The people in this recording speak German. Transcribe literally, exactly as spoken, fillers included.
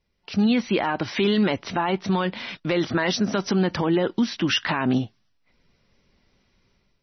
Genieße auch den Film ein zweites Mal, weil es meistens noch zu einem tollen Austausch kam.